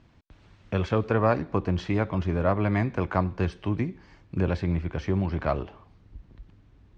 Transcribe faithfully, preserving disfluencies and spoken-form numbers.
El seu treball potencia considerablement el camp d'estudi de la significació musical.